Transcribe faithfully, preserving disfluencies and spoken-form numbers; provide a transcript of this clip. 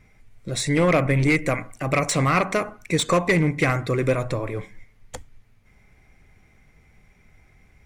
La signora, ben lieta, abbraccia Marta, che scoppia in un pianto liberatorio.